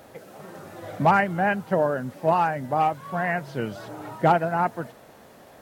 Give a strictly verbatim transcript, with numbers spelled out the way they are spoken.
My mentor in flying, Bob Francis, got an opportunity